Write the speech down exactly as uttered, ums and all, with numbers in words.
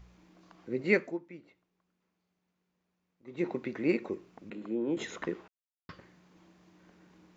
Где купить? Где купить лейку гигиенической?